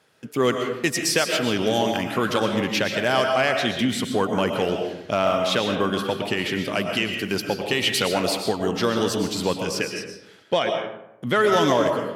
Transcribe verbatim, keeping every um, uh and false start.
through it. It's exceptionally long. I encourage all of you to check it out. I actually do support Michael uh, Shellenberger's publications. I give to this publication because I want to support real journalism, which is what this is. But a very long article.